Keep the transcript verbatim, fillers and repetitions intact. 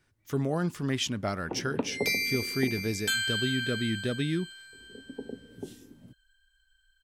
For more information about our church, feel free to visit w w w